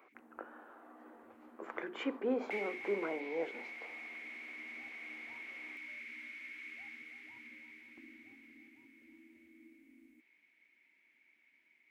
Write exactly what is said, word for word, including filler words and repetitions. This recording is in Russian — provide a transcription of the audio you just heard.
Включи песню «Ты моя нежность».